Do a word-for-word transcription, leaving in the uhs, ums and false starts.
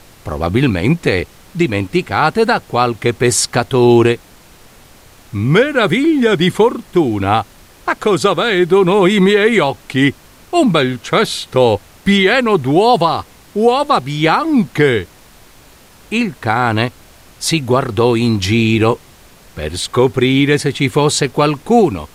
probabilmente dimenticate da qualche pescatore. Meraviglia di fortuna! A cosa vedono i miei occhi? Un bel cesto pieno d'uova, uova bianche! Il cane si guardò in giro per scoprire se ci fosse qualcuno